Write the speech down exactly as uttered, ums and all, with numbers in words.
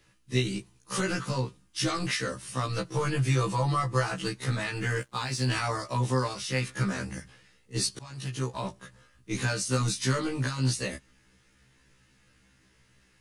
the critical juncture from the point of view of Omar Bradley, Commander Eisenhower, overall Chafe Commander, is Ponte du Hoc, because those German guns there,